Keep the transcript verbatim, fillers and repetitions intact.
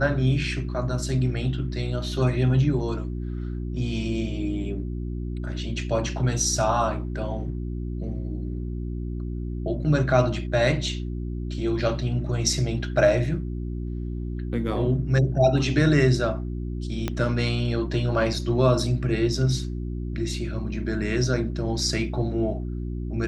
cada nicho, cada segmento tem a sua gema de ouro. E a gente pode começar, então, com, ou com o mercado de pet, que eu já tenho um conhecimento prévio, Legal. ou mercado de beleza, que também eu tenho mais duas empresas desse ramo de beleza, então eu sei como